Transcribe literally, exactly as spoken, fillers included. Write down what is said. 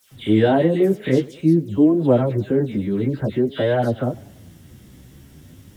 एआयएलए French चीज दोन वरां भितर डिलिव्हरी खातीर तयार आसा?